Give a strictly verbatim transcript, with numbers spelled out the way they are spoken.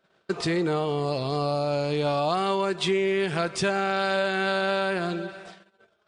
يا وجيهة